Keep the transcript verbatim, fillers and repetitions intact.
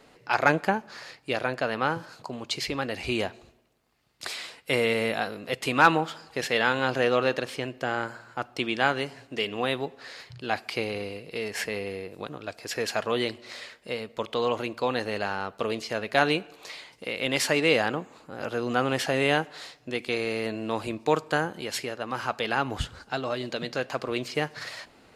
arranca y arranca además con muchísima energía. Eh, estimamos que serán alrededor de trescientas actividades de nuevo las que eh, se bueno las que se desarrollen eh, por todos los rincones de la provincia de Cádiz, eh, en esa idea, ¿no? redundando en esa idea de que nos importa, y así además apelamos a los ayuntamientos de esta provincia